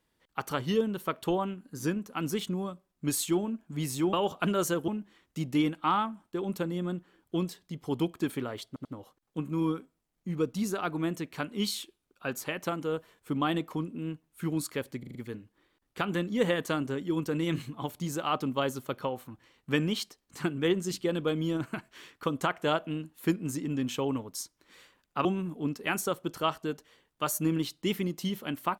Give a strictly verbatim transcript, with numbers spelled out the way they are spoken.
Attrahierende Faktoren sind an sich nur Mission, Vision, aber auch andersherum die D N A der Unternehmen und die Produkte vielleicht noch. Und nur über diese Argumente kann ich als Headhunter für meine Kunden Führungskräfte gewinnen. Kann denn Ihr Headhunter Ihr Unternehmen auf diese Art und Weise verkaufen? Wenn nicht, dann melden Sie sich gerne bei mir. Kontaktdaten finden Sie in den Shownotes. Aber um und ernsthaft betrachtet, was nämlich definitiv ein Fakt